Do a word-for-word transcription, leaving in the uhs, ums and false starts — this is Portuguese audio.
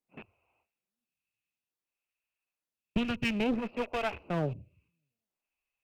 Quando tem medo no seu coração,